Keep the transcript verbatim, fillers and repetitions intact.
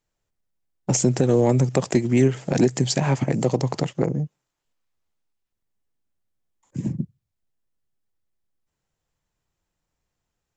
اصل انت لو عندك ضغط كبير فقللت مساحة فهيتضغط اكتر، فاهم؟